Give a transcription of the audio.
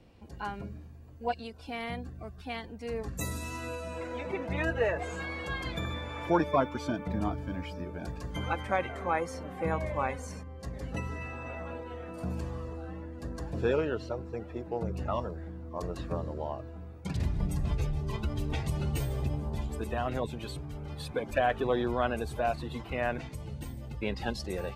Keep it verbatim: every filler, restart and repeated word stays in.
um, what you can or can't do. You can do this. forty-five percent do not finish the event. I've tried it twice and failed twice. Failure is something people encounter on this run a lot. The downhills are just spectacular. You're running as fast as you can. The intensity of it